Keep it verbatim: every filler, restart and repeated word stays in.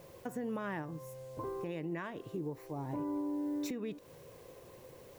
thousand miles, day and night he will fly, to reach